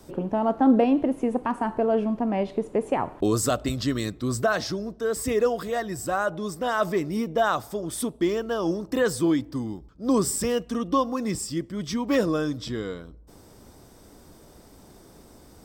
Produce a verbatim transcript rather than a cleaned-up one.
Então ela também precisa passar pela junta médica especial. Os atendimentos da junta serão realizados na Avenida Afonso Pena cento e trinta e oito, no centro do município de Uberlândia.